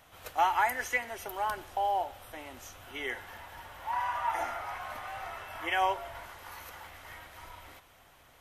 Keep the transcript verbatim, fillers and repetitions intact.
Uh, I understand there's some Ron Paul fans here. You know,